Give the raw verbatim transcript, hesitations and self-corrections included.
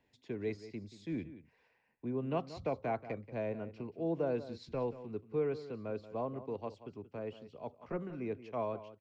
to arrest him soon. We will not stop our campaign until all those who stole from the poorest and most vulnerable hospital patients are criminally charged